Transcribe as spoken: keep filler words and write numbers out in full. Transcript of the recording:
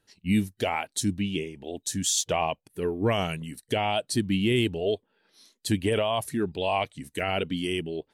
You've got to be able to stop the run. You've got to be able to get off your block. You've got to be able